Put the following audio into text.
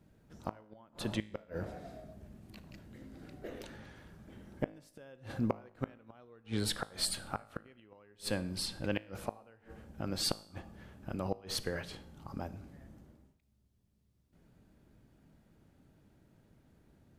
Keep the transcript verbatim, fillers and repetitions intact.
I want to do better. In the stead, and by the command of my Lord Jesus Christ, I forgive you all your sins. In the name of the Father, and the Son, and the Holy Spirit. Amen.